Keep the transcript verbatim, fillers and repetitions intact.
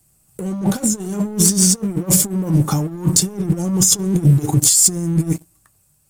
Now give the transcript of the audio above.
Omukazi eyabuuzizza bye bafuluma mu kawooteri baamusongedde ku kisenge.